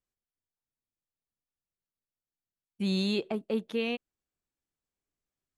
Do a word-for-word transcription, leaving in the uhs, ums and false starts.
Sí, hay, hay que